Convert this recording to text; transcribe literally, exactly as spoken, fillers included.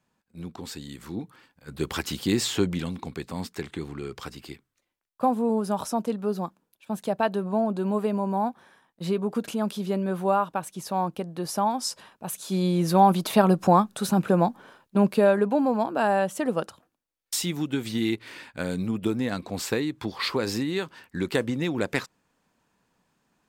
nous conseillez-vous de pratiquer ce bilan de compétences tel que vous le pratiquez ? Quand vous en ressentez le besoin. Je pense qu'il n'y a pas de bon ou de mauvais moment. J'ai beaucoup de clients qui viennent me voir parce qu'ils sont en quête de sens, parce qu'ils ont envie de faire le point, tout simplement. Donc, euh, le bon moment, bah, c'est le vôtre. Si vous deviez euh, nous donner un conseil pour choisir le cabinet ou la personne